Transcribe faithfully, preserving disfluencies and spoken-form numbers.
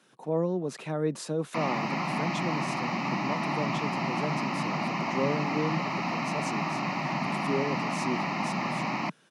The quarrel was carried so far that the French minister could not venture to present himself at the drawing-room of the princesses for fear of receiving some affront.